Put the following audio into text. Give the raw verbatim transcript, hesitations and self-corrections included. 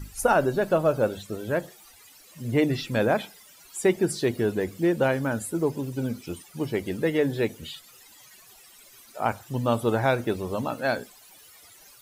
Sadece kafa karıştıracak gelişmeler. sekiz çekirdekli Dimensity dokuz bin üç yüz bu şekilde gelecekmiş. Artık bundan sonra herkes o zaman yani